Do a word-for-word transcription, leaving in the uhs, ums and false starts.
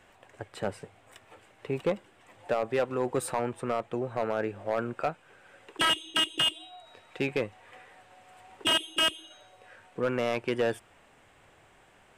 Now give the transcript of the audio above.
अच्छा से, ठीक है। तो अभी आप लोगों को साउंड सुनाता हूँ हमारी हॉर्न का, ठीक है, पूरा नया के जैसे।